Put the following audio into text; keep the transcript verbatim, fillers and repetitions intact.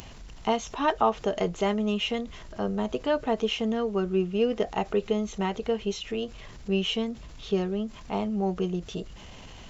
as part of the examination a medical practitioner will review the applicant's medical history vision hearing and mobility